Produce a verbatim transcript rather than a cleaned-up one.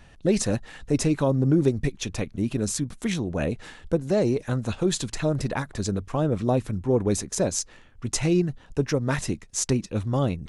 Later, they take on the moving picture technique in a superficial way, but they, and the host of talented actors in the prime of life and Broadway success, retain the dramatic state of mind.